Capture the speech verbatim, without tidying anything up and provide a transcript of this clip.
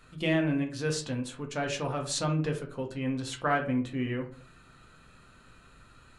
began an existence which I shall have some difficulty in describing to you.